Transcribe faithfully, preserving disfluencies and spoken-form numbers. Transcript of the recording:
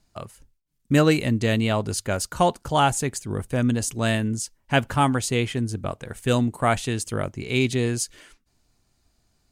of. Millie and Danielle discuss cult classics through a feminist lens, have conversations about their film crushes throughout the ages.